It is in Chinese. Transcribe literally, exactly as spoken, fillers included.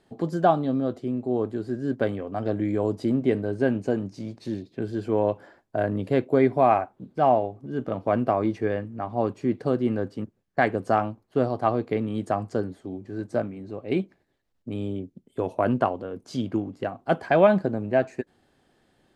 不知道你有没有听过，就是日本有那个旅游景点的认证机制，就是说，呃，你可以规划绕日本环岛一圈，然后去特定的景盖个章，最后他会给你一张证书，就是证明说，哎，你有环岛的记录这样。啊，台湾可能比较缺。